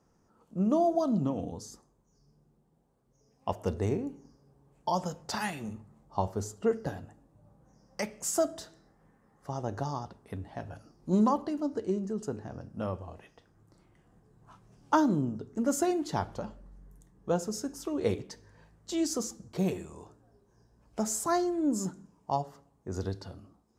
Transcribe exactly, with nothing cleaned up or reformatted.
No one knows of the day or the time of his return except Father God in heaven. Not even the angels in heaven know about it. And in the same chapter, verses six through eight, Jesus gave the signs of his return.